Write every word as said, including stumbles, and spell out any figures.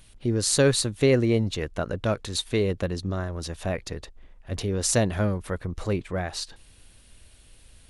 He was so severely injured that the doctors feared that his mind was affected, and he was sent home for complete rest.